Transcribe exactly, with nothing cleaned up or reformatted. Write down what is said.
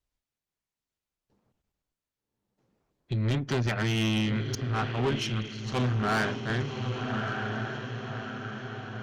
إن أنت يعني ما حاولش إنك تتصالح معاه، فاهم؟